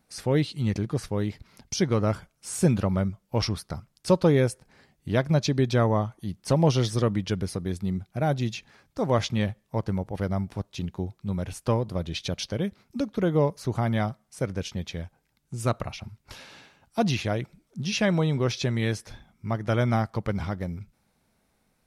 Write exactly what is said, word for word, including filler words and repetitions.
swoich i nie tylko swoich przygodach z syndromem oszusta. Co to jest, jak na Ciebie działa i co możesz zrobić, żeby sobie z nim radzić, to właśnie o tym opowiadam w odcinku numer sto dwadzieścia cztery, do którego słuchania serdecznie Cię zapraszam. A dzisiaj, dzisiaj moim gościem jest Magdalena Kopenhagen.